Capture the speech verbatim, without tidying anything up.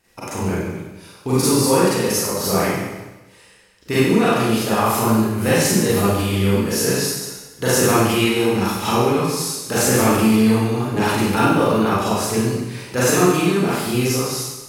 abtummeln. Und so sollte es auch sein. Denn unabhängig davon, wessen Evangelium es ist, das Evangelium nach Paulus, das Evangelium nach den anderen Aposteln, das Evangelium nach Jesus,